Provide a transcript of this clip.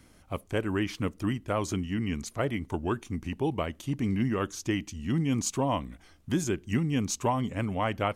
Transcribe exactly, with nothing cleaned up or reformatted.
A federation of three thousand unions fighting for working people by keeping New York State union strong. Visit union strong N Y dot